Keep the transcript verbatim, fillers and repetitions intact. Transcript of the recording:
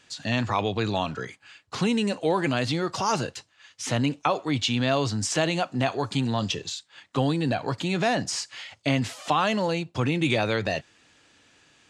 and probably laundry, cleaning and organizing your closet, sending outreach emails and setting up networking lunches, going to networking events, and finally putting together that